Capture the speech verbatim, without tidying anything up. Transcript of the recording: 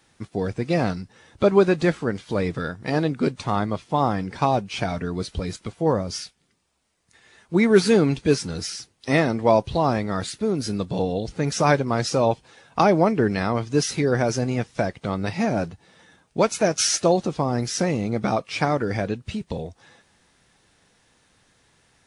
Forth again, but with a different flavour, and in good time a fine cod chowder was placed before us. We resumed business, and, while plying our spoons in the bowl, thinks I to myself, I wonder now if this here has any effect on the head. What's that stultifying saying about chowder-headed people?